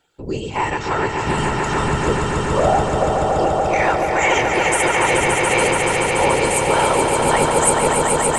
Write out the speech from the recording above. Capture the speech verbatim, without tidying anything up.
We had a hurricane come through. Your girlfriend is all is well with the light.